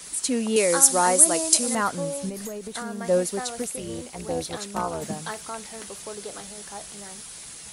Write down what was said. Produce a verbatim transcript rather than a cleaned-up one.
Two years um, rise like two mountains told, midway between um, those which precede and those which follow them. I've gone to her before to get my hair cut, and I'm